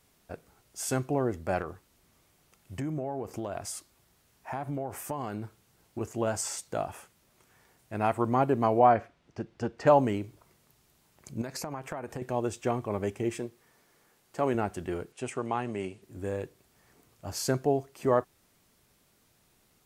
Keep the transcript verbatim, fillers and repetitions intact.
Simpler is better. Do more with less. Have more fun with less stuff. And I've reminded my wife to, to tell me, next time I try to take all this junk on a vacation, tell me not to do it. Just remind me that a simple Q R